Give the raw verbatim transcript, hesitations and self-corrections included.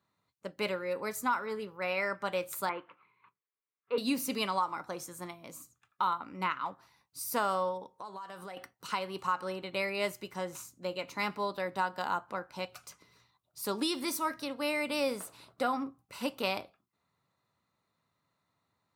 the Bitterroot, where it's not really rare, but it's like, it used to be in a lot more places than it is um, now. So a lot of like highly populated areas, because they get trampled or dug up or picked. So leave this orchid where it is. Don't pick it.